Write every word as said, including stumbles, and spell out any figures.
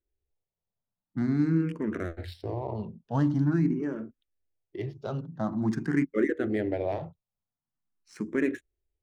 Mm, con razón. Oye, ¿quién lo diría? Es tan, tan- mucho territorio también, ¿verdad? Súper extenso.